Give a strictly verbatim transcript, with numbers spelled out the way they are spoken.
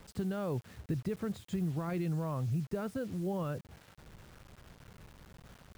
to know the difference between right and wrong. He doesn't want